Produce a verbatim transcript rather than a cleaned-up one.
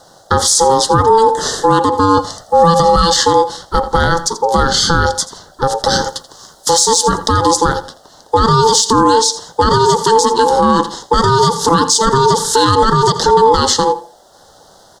If someone's writing an incredible revelation about the heart of God, this is what God is like. Not all the stories, not all the things that you've heard, not all the threats, not all the fear, not all the condemnation.